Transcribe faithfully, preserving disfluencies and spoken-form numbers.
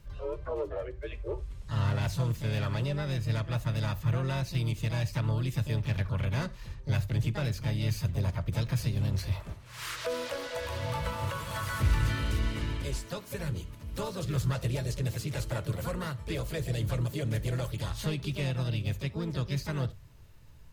A las once de la mañana, desde la Plaza de la Farola, se iniciará esta movilización que recorrerá las principales calles de la capital castellonense. Stock Ceramic. Todos los materiales que necesitas para tu reforma te ofrece la información meteorológica. Soy Quique Rodríguez. Te cuento que esta noche